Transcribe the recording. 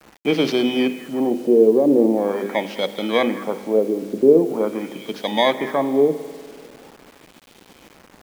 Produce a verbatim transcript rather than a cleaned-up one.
This is a unique uh, running uh, concept and running test we're going to do. We're going to put some markers on here.